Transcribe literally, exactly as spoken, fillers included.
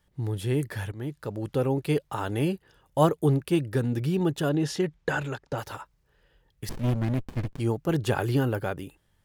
मुझे घर में कबूतरों के आने और उनके गंदगी मचाने से डर लगता था, इसलिए मैंने खिड़कियों पर जालियाँ लगा दीं।